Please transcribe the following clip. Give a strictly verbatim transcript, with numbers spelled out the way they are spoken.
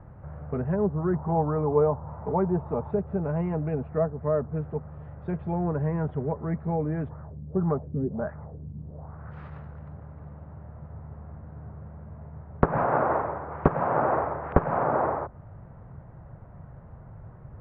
but it handles the recoil really well. The way this uh, six in the hand, being a striker fired pistol, six low in the hand, so what recoil is, pretty much straight back.